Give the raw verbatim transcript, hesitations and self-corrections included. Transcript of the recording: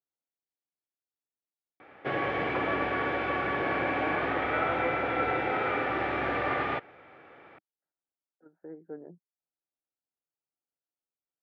Sí, coño.